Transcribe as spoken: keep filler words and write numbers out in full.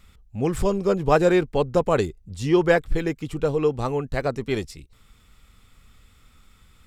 মূলফৎগঞ্জ বাজারের পদ্মা পাড়ে geo bag ফেলে কিছুটা হলেও ভাঙন ঠেকাতে পেরেছি